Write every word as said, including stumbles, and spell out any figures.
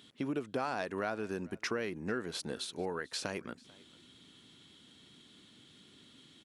He would have died rather than betray nervousness or excitement.